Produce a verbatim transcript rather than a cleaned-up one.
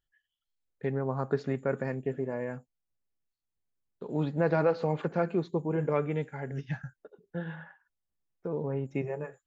फिर मैं वहां पे स्लीपर पहन के फिर आया। तो वो इतना ज्यादा सॉफ्ट था कि उसको पूरे डॉगी ने काट दिया। तो वही चीज है ना।